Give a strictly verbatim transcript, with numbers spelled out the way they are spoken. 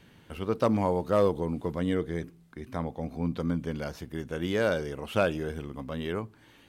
Nosotros estamos abocados con un compañero que, que estamos conjuntamente en la Secretaría de Rosario, es el compañero,